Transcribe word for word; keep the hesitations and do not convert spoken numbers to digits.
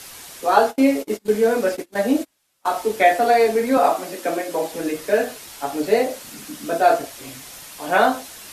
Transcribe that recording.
तो आज के इस वीडियो में बस इतना ही। आपको कैसा लगा वीडियो आप मुझे कमेंट बॉक्स में लिखकर आप मुझे बता सकते हैं। और हाँ,